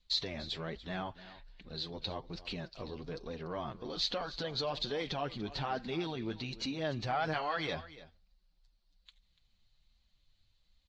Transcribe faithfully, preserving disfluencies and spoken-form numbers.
stands right now, as we'll talk with Kent a little bit later on. But let's start things off today talking with Todd Neely with D T N. Todd, how are you?